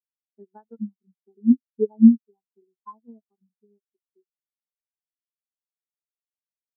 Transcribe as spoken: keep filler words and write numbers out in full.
Es va tornar transparent i va iniciar-se la fase de formació d'efectius.